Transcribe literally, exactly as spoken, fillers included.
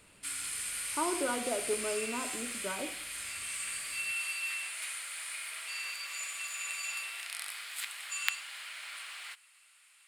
How do I get to Marina East Drive?